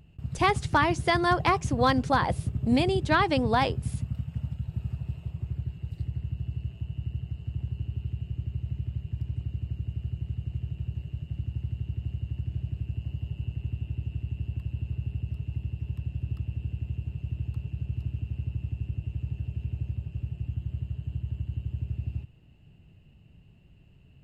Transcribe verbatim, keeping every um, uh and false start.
Test Fire Senlo X one Plus Mini Driving Lights.